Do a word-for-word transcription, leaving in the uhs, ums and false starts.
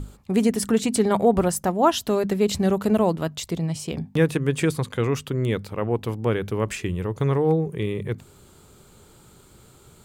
видит исключительно образ того, что это вечный рок-н-ролл двадцать четыре на семь? Я тебе честно скажу, что нет. Работа в баре — это вообще не рок-н-ролл, и это